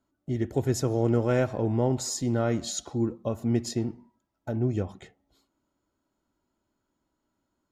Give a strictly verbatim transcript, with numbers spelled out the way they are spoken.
Il est professeur honoraire au Mount Sinai School of Medicine à New York.